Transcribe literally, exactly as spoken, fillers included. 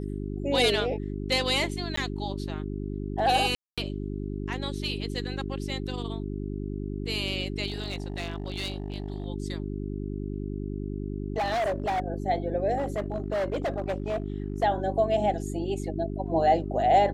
Sí. Bueno, te voy a decir una cosa. Ah, eh, ah no, sí, el setenta por ciento te, te ayuda en eso, te apoyo en, en tu opción. Claro, claro, o sea, yo lo veo desde ese punto de vista, porque es que, o sea, uno con ejercicio, uno acomoda el cuerpo.